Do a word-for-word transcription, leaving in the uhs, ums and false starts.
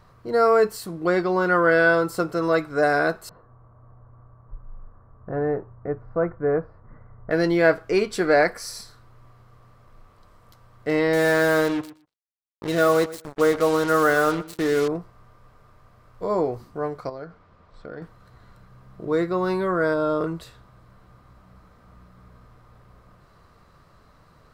you know, it's wiggling around, something like that. And it, it's like this. And then you have h of x. And, you know, it's wiggling around too. Oh, wrong color. Sorry. Wiggling around.